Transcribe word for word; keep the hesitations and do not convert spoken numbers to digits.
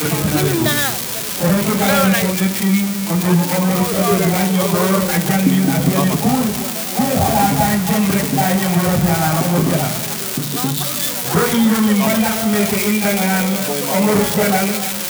Roy ñoom mbandax meke indangan Omarou Jalan